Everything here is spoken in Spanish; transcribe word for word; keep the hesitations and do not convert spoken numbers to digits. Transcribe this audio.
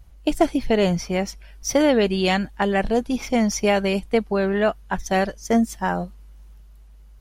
Estas diferencias se deberían a la reticencia de este pueblo a ser censado.